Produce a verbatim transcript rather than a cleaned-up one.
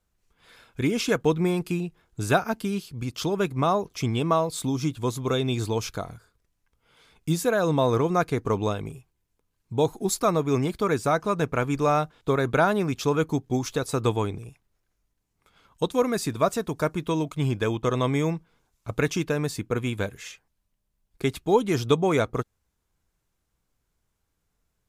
Riešia podmienky, za akých by človek mal či nemal slúžiť v ozbrojených zložkách. Izrael mal rovnaké problémy. Boh ustanovil niektoré základné pravidlá, ktoré bránili človeku púšťať sa do vojny. Otvorme si dvadsiatu kapitolu knihy Deuteronomium a prečítajme si prvý verš. Keď pôjdeš do boja proti